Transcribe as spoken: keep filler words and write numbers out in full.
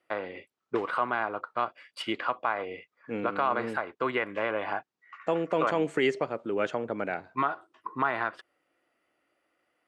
ไอ้ดูดเข้ามาแล้วก็ฉีดเข้าไปแล้วก็เอาไปใส่ตู้เย็นได้เลยฮะต้องต้องช่องฟรีซป่ะครับหรือว่าช่องธรรมดาไม่ไม่ครับ